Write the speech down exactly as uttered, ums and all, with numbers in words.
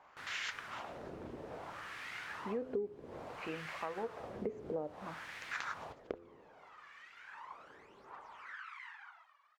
ютуб. Фильм «Холоп» бесплатно.